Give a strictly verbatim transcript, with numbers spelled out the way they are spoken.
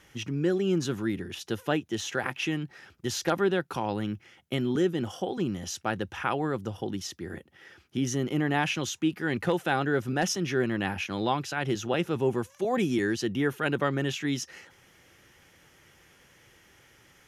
millions of readers to fight distraction, discover their calling, and live in holiness by the power of the Holy Spirit. He's an international speaker and co-founder of Messenger International, alongside his wife of over forty years, a dear friend of our ministries,